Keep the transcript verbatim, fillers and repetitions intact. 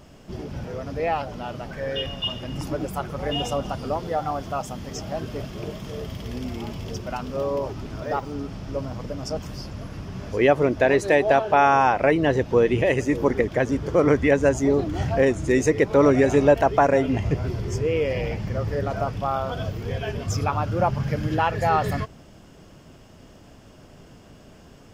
Muy buenos días, la verdad que contentísimo de estar corriendo esta Vuelta a Colombia, una vuelta bastante exigente y esperando dar lo mejor de nosotros. Voy a afrontar esta etapa reina, se podría decir, porque casi todos los días ha sido, eh, se dice que todos los días es la etapa reina. Sí, eh, creo que la etapa, sí, la más dura porque es muy larga, bastante